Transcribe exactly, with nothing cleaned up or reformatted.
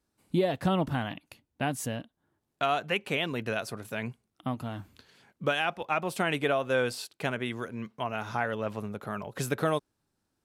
Yeah, kernel panic. That's it. Uh, they can lead to that sort of thing. Okay. But Apple Apple's trying to get all those kind of be written on a higher level than the kernel, because the kernel